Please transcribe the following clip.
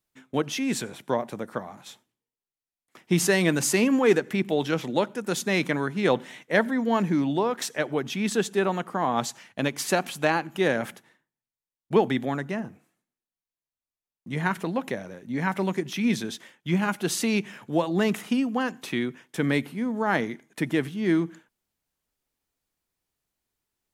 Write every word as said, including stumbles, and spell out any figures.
what Jesus brought to the cross. He's saying in the same way that people just looked at the snake and were healed, everyone who looks at what Jesus did on the cross and accepts that gift will be born again. You have to look at it. You have to look at Jesus. You have to see what length he went to to make you right, to give you